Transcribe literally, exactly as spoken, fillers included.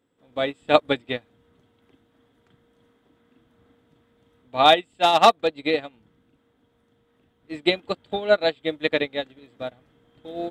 भाई साहब बच गया, भाई साहब बच गए हम। इस गेम को थोड़ा रश गेम प्ले करेंगे आज इस बार हम,